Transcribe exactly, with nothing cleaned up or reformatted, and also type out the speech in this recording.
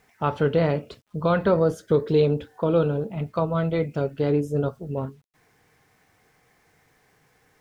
After that, Gonta was proclaimed colonel and commanded the garrison of Uman.